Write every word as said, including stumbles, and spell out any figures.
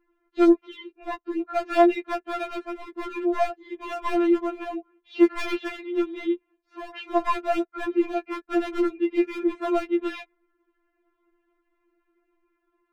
ಕಟ್ಟಡದ ಈ ದೇವಾಲಯವನ್ನು ಶಿಖರ ಶೈಲಿಯಲ್ಲಿ ಸೂಕ್ಷ್ಮವಾದ ಕಲ್ಲಿನ ಕೆತ್ತನೆಗಳೊಂದಿಗೆ ನಿರ್ಮಿಸಲಾಗಿದೆ.